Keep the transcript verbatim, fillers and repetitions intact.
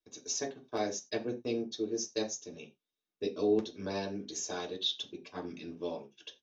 It sacrificed everything to his destiny. The old man decided to become involved.